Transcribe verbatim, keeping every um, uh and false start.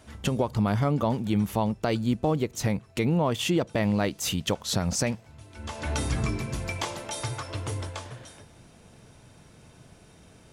中國同埋香港嚴防第二波疫情，境外輸入病例持續上升。